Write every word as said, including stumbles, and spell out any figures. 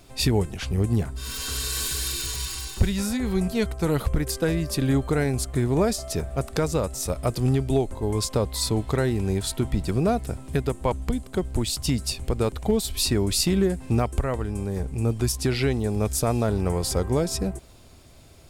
сегодняшнего дня. Призывы некоторых представителей украинской власти отказаться от внеблокового статуса Украины и вступить в НАТО – это попытка пустить под откос все усилия, направленные на достижение национального согласия